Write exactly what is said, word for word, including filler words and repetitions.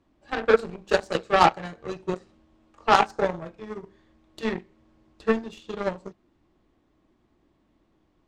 kind of person who just likes rock, and it, like with classical, I'm like, ew, dude, turn this shit off. Like,